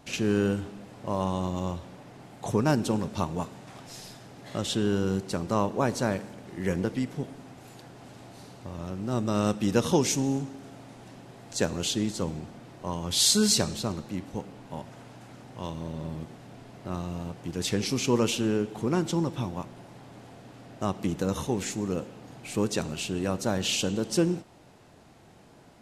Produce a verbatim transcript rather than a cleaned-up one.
是呃苦难中的盼望，而是讲到外在人的逼迫。呃，那么彼得后书讲的是一种呃思想上的逼迫哦，呃，那彼得前书说的是苦难中的盼望，那彼得后书的所讲的是要在神的真